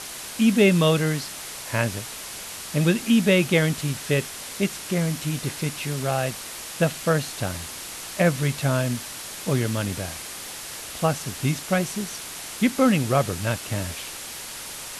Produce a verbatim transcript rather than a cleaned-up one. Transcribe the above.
eBay Motors has it. And with eBay Guaranteed Fit, it's guaranteed to fit your ride the first time, every time, or your money back. Plus, at these prices, you're burning rubber, not cash.